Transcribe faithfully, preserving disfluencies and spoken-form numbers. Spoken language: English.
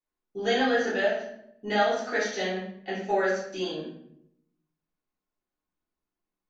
Lynn Elizabeth, Nels Christian, and Forrest Dean.